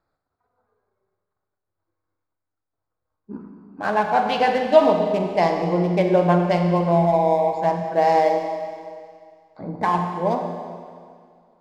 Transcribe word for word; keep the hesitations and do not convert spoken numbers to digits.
Ma la fabbrica del domo tu che intendi? Quelli che lo mantengono sempre intatto?